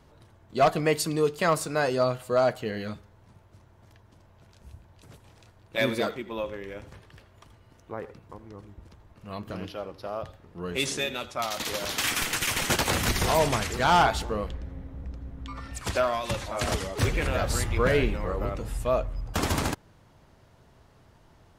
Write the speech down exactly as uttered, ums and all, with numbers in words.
Y'all can make some new accounts tonight, y'all, for I care, y'all. Hey, we got people over here, yeah. Like, I'm coming. No, I'm coming. Shot up top. Royce. He's sitting up top, yeah. Oh my gosh, bro. They're all up top. We can uh, bring sprayed, bro. What the fuck?